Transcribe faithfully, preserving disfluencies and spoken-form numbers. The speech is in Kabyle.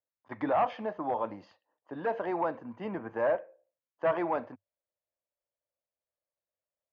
Deg Lɛerc n At Weɣlis tella tɣiwant n Tinebdar, taɣiwant